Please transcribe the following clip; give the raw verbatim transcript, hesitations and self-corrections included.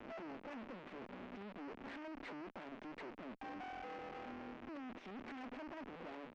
纵观政治，积极开除党籍处分。对其他参加人员